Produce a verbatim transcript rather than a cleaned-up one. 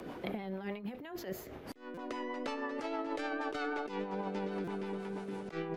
and learning hypnosis.